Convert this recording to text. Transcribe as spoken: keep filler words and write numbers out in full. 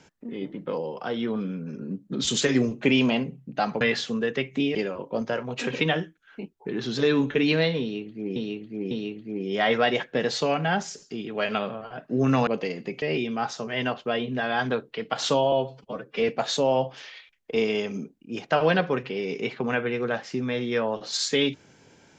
Y, tipo, hay un... sucede un crimen, tampoco es un detective, quiero contar mucho el final, sí. Pero sucede un crimen y, y, y, y hay varias personas y bueno, uno te, te cree y más o menos va indagando qué pasó, por qué pasó, eh, y está buena porque es como una película así medio seca,